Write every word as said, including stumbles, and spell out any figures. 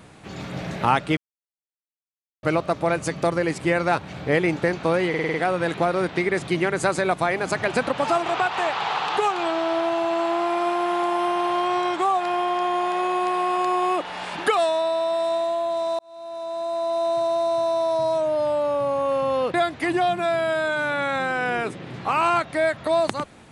Aquí pelota por el sector de la izquierda. El intento de llegada del cuadro de Tigres. Quiñones hace la faena, saca el centro, pasado el remate. ¡Gol! ¡Gol! ¡Gol! ¡Bien, Quiñones! ¡Ah, qué cosa!